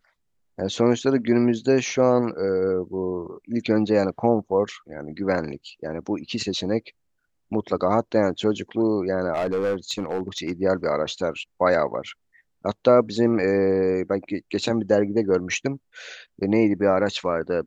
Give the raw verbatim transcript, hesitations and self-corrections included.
Yani sonuçta da günümüzde şu an e, bu ilk önce yani konfor yani güvenlik yani bu iki seçenek mutlaka, hatta yani çocuklu yani aileler için oldukça ideal bir araçlar bayağı var. Hatta bizim e, ben ge- geçen bir dergide görmüştüm. E, neydi, bir araç vardı.